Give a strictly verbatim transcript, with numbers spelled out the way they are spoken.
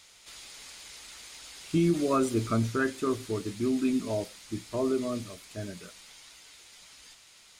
He was the contractor for the building of the Parliament of Canada.